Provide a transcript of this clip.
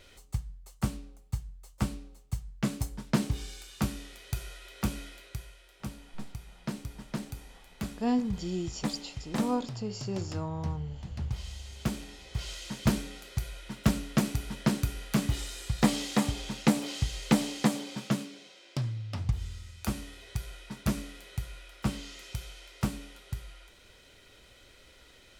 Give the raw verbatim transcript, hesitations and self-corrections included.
Кондитер, четвертый сезон.